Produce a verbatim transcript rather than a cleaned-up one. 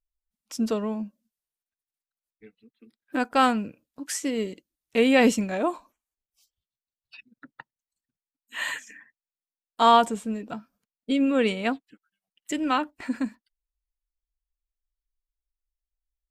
진짜로. 약간 혹시 에이아이신가요? 아, 좋습니다. 인물이에요? 찐막?